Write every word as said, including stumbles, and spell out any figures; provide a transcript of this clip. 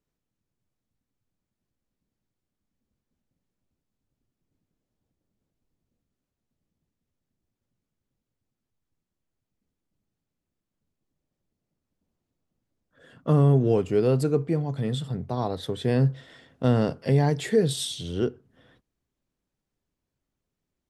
嗯，我觉得这个变化肯定是很大的。首先，嗯，A I 确实